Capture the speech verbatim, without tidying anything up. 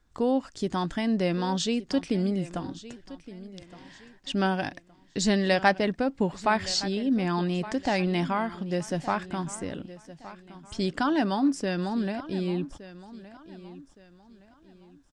cours qui est en train de manger toutes les militantes. Je, me, je ne le rappelle pas pour faire chier, mais on est tous à une erreur de se faire cancel. Puis quand le monde, ce monde-là, il...